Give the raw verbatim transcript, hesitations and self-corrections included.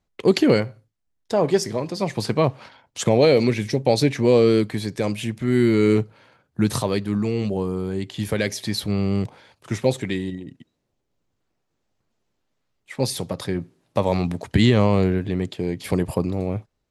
Ok, ouais. Putain, ok, c'est grave intéressant, je pensais pas. Parce qu'en vrai, euh, moi j'ai toujours pensé, tu vois, euh, que c'était un petit peu euh, le travail de l'ombre euh, et qu'il fallait accepter son. Parce que je pense que les. Je pense qu'ils sont pas très. Pas vraiment beaucoup payés, hein, euh, les mecs euh, qui font les prods, non, ouais.